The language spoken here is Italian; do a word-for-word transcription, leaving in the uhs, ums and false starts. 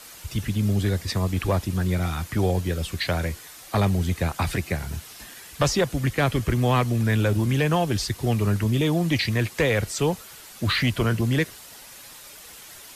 tipi di musica che siamo abituati in maniera più ovvia ad associare alla musica africana. Bassi ha pubblicato il primo album nel duemilanove, il secondo nel duemilaundici, nel terzo, uscito nel duemila